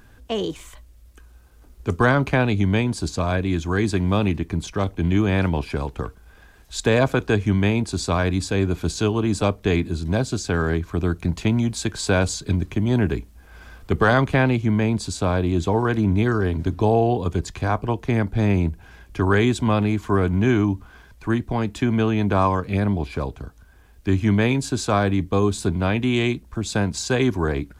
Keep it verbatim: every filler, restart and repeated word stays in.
Eighth. The Brown County Humane Society is raising money to construct a new animal shelter. Staff at the Humane Society say the facility's update is necessary for their continued success in the community. The Brown County Humane Society is already nearing the goal of its capital campaign to raise money for a new three point two million dollars animal shelter. The Humane Society boasts a ninety-eight percent save rate